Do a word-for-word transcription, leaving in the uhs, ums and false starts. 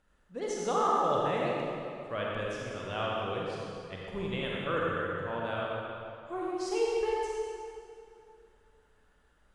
This is awful, Hank, cried Betsy in a loud voice, and Queen Anne heard her and called out, "Are you safe, Betsy?"